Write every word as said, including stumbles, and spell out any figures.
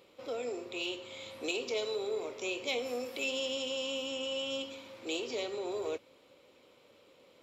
కొంటి నిజమూర్తి గంటి నిజమూర్తి